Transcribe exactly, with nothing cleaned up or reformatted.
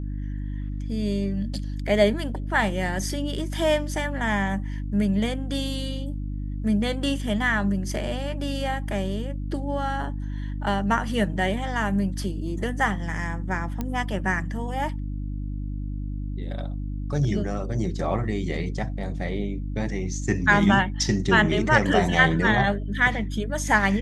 Thì cái đấy mình cũng phải à, suy nghĩ thêm xem là mình nên đi mình nên đi thế nào, mình sẽ đi à, cái tour à, mạo hiểm đấy, hay là mình chỉ đơn giản là vào Phong Nha Kẻ Bàng thôi ấy. Dạ. Có nhiều Ừ. nơi, có nhiều chỗ nó đi vậy, chắc em phải có thể xin À nghỉ, mà xin trường mà nếu nghỉ mà thêm thời vài ngày gian nữa. mà hai tháng chín mà xài như